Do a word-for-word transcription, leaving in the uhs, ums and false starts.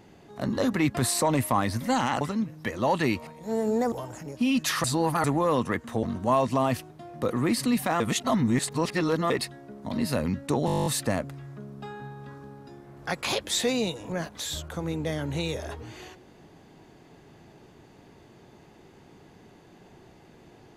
And nobody personifies that more than Bill Oddie. He travels around the world reporting wildlife, but recently found it on his own doorstep. I kept seeing rats coming down here.